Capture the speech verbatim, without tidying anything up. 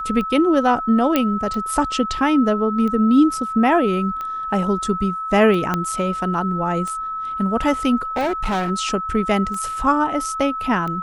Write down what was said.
To begin without knowing that at such a time there will be the means of marrying, I hold to be very unsafe and unwise, and what I think all parents should prevent as far as they can.